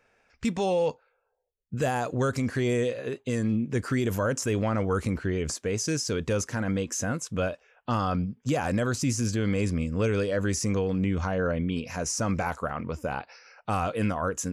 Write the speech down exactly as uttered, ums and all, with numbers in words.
people that work in create in the creative arts, they want to work in creative spaces. So it does kind of make sense. But um, yeah, it never ceases to amaze me. Literally every single new hire I meet has some background with that uh, in the arts and